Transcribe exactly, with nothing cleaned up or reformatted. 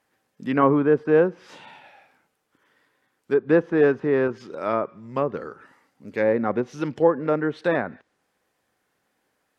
Do you know who this is? This is his uh, mother. Okay, now this is important to understand.